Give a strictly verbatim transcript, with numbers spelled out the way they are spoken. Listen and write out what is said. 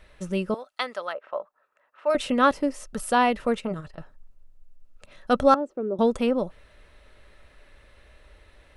legal and delightful. Fortunatus beside Fortunata. Applause from the whole table.